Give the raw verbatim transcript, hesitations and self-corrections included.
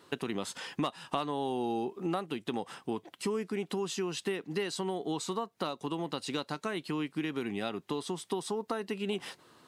取ります。まあ、あのなんといっても教育に投資をしてでその育った子どもたちが高い教育レベルにあるとそうすると相対的に